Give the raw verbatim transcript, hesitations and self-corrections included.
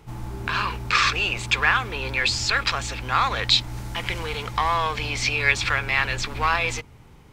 Oh, please, drown me in your surplus of knowledge. I've been waiting all these years for a man as wise